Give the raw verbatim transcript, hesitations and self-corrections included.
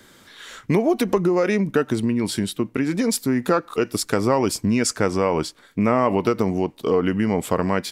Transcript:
Ну вот и поговорим, как изменился институт президентства и как это сказалось, не сказалось на вот этом вот любимом формате